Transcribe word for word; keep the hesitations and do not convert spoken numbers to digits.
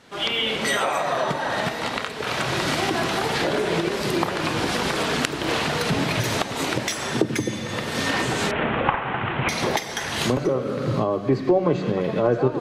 Мы-то а, беспомощные, а этот